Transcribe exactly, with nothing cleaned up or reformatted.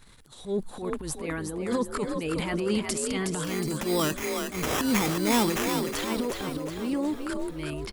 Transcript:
The whole court was there, and the little cookmaid had leave to stand behind the door, and he had now retained the title of a real cookmaid.